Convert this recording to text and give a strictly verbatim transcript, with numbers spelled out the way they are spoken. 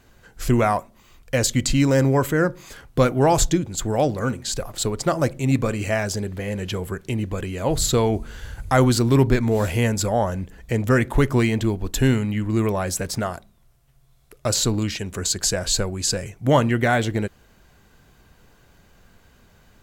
throughout S Q T land warfare, but we're all students. We're all learning stuff. So it's not like anybody has an advantage over anybody else. So I was a little bit more hands-on, and very quickly into a platoon, you realize that's not a solution for success, so we say. One, your guys are going to